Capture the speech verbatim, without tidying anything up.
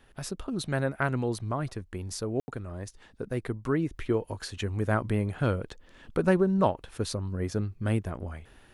I suppose men and animals might have been so organised that they could breathe pure oxygen without being hurt, but they were not, for some reason, made that way.